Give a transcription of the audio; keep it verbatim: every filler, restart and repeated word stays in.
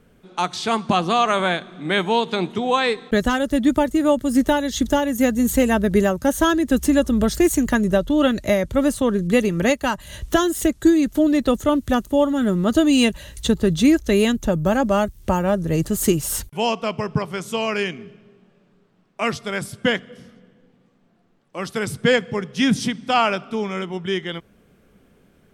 Akşam pazareve me votën tuaj. Kryetarët e dy partive opozitare shqiptare Ziadin Sela dhe Bilal Kasami, të cilët mbështesin kandidaturën e profesorit Blerim Reka, tanë se ky i fundit ofron platformën më të mirë që të gjithë të jenë të barabartë para drejtësisë. Vota për profesorin është respekt. Është respekt për gjithë shqiptarët tu në Republikën.